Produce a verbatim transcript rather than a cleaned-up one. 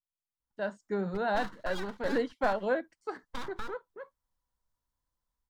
das gehört. Also völlig verrückt.